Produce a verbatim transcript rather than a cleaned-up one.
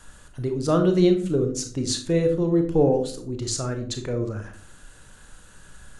and it was under the influence of these fearful reports that we decided to go there.